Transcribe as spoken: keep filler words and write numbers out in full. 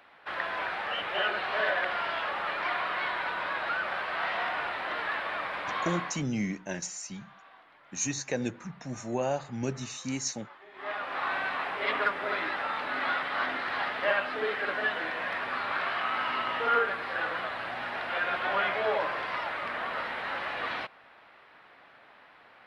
Il continue ainsi jusqu'à ne plus pouvoir modifier son